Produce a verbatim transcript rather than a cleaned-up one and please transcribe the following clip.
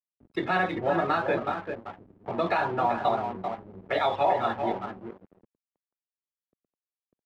สิบห้านาทีผมว่ามันมากเกินไปผมต้องการนอนตอนตอนไปเอาเขาออกมาที